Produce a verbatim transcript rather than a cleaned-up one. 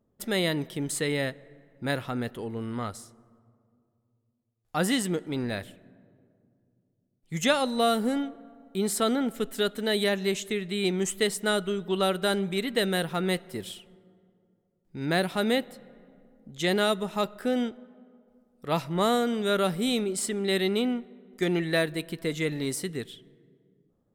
etmeyen kimseye merhamet olunmaz. Aziz müminler, Yüce Allah'ın insanın fıtratına yerleştirdiği müstesna duygulardan biri de merhamettir. Merhamet, Cenab-ı Hakk'ın Rahman ve Rahim isimlerinin gönüllerdeki tecellisidir.